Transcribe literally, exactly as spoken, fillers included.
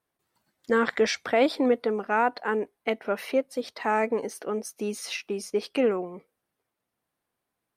Nach Gesprächen mit dem Rat an etwa vierzig Tagen ist uns dies schließlich gelungen.